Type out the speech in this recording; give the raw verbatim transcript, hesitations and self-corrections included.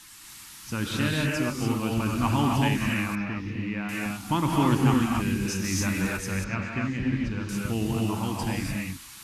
So shout out to all those players, the whole team on our the uh, Final Four is coming to sneeze out there, so our getting it to Paul and the whole team.